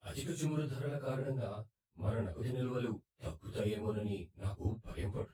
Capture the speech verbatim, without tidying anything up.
అధిక చమురు ధరల కారణంగా మన నగదు నిల్వలు తగ్గుతాయేమోనని నాకు భయం పడుతుంది.